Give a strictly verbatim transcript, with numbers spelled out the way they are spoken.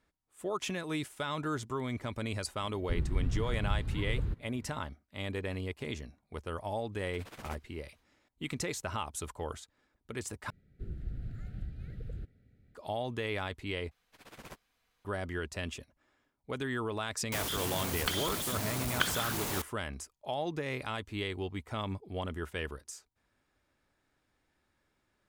Fortunately, Founders Brewing Company has found a way to enjoy an I P A anytime and at any occasion with their all-day I P A. You can taste the hops, of course, but it's the all-day I P A grab your attention. Whether you're relaxing after a long day at work or hanging outside with your friends, all-day I P A will become one of your favorites.